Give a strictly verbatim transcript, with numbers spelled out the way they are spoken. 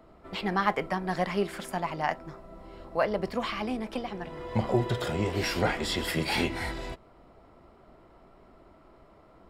نحن ما عاد قدامنا غير هي الفرصة لعلاقتنا، وإلا بتروح علينا كل عمرنا. معقول تتخيلي شو رح يصير فيكي؟